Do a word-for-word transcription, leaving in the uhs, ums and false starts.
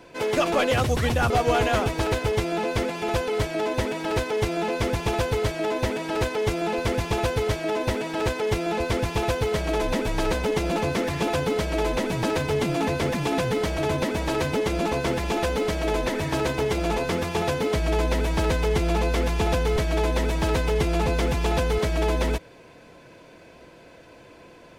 Kampani yangu kindamba bwana.